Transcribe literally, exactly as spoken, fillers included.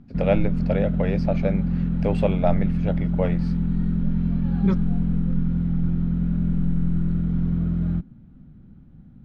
تتغلب في طريقة كويسة عشان توصل للعميل في شكل كويس.